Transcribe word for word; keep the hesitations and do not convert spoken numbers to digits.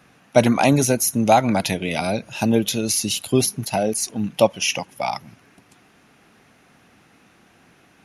Bei dem eingesetzten Wagenmaterial handelte es sich größtenteils um Doppelstockwagen.